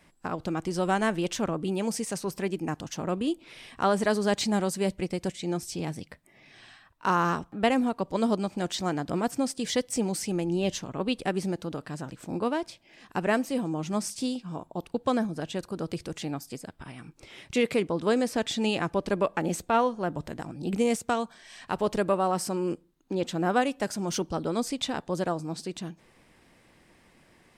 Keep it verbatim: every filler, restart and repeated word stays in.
automatizovaná, vie, čo robí, nemusí sa sústrediť na to, čo robí, ale zrazu začína rozvíjať pri tejto činnosti jazyk. A berem ho ako plnohodnotného člena domácnosti, všetci musíme niečo robiť, aby sme to dokázali fungovať a v rámci jeho možností ho od úplného začiatku do týchto činností zapájam. Čiže keď bol dvojmesačný a, potrebo- a nespal, lebo teda on nikdy nespal a potrebovala som niečo navariť, tak som ho šupla do nosiča a pozeral z nosiča.